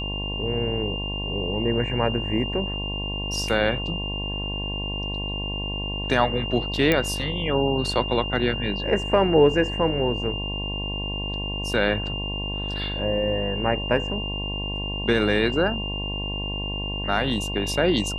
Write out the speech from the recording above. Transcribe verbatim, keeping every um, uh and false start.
Um, um amigo meu chamado Vitor. Certo. Tem algum porquê assim ou só colocaria mesmo? Esse famoso, esse famoso. Certo. É, Mike Tyson. Beleza. Na isca, isso é isca.